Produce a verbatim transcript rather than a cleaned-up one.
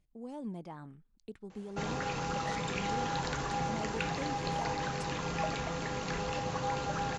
Well, madame, it will be a long and I will thank you for it.